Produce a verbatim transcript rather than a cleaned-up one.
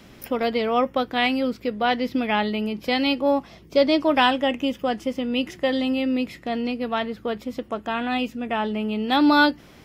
थोड़ा देर और पकाएंगे। उसके बाद इसमें डाल देंगे चने को। चने को डाल करके इसको अच्छे से मिक्स कर लेंगे। मिक्स करने के बाद इसको अच्छे से पकाना है। इसमें डाल देंगे नमक।